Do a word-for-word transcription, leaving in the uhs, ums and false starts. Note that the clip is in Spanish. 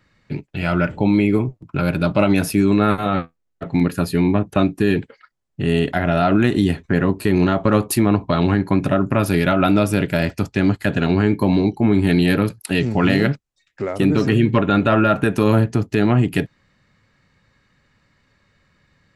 eh, hablar conmigo. La verdad, para mí ha sido una conversación bastante eh, agradable y espero que en una próxima nos podamos encontrar para seguir hablando acerca de estos temas que tenemos en común como ingenieros, eh, Ujú, colegas. claro que Siento que es sí. importante hablar de todos estos temas y que